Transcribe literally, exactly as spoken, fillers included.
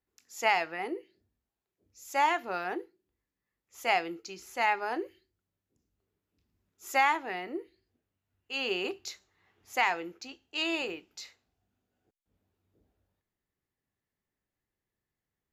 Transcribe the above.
seven, seven, seventy-seven, seven, eight, seventy-eight.